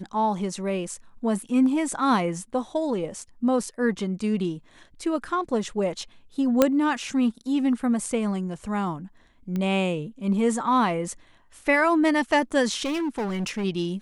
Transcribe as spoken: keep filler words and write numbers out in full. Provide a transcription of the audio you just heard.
all his race, was in his eyes the holiest, most urgent duty, to accomplish which he would not shrink even from assailing the throne. Nay, in his eyes, Pharaoh Menephtah's shameful entreaty